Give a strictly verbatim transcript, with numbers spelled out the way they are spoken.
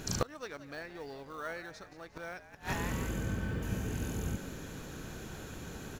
Don't you have like a manual override or something like that?